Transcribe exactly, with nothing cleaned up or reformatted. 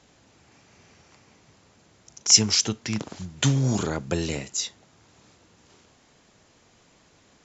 тем что ты дура блять